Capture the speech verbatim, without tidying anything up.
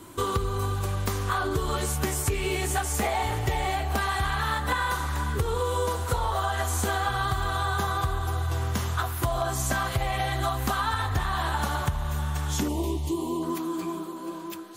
A luz precisa ser declarada no coração. A força renovada juntos.